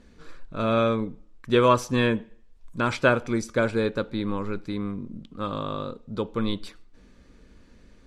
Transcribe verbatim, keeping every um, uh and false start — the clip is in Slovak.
kde vlastne na štart list každej etapy môže tým doplniť